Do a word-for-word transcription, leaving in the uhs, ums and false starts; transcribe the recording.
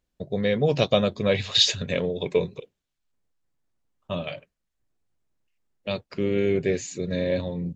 お米も炊かなくなりましたね、もうほとんど。はい。楽ですね、本